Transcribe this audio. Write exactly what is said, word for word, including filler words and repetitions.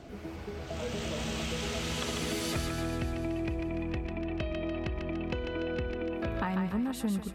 Einen wunderschönen guten